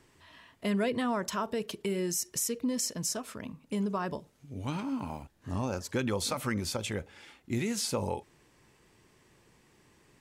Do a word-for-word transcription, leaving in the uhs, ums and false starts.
And right now our topic is sickness and suffering in the Bible. Wow. Oh, that's good. You know, suffering is such a, it is so